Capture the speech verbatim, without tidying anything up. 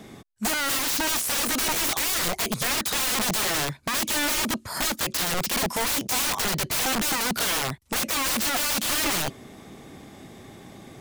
The National Sales event is on at your Toyota dealer. Make now the perfect time to get a great deal on a dependable new car. Make a legendary Camry.